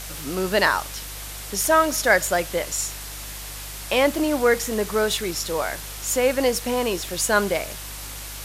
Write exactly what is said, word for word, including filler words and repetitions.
moving out. The song starts like this. Anthony works in the grocery store, saving his panties for someday.